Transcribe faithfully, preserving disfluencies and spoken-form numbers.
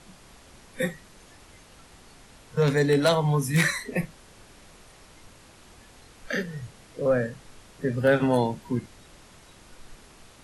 J'avais les larmes aux yeux. Ouais, c'est vraiment cool.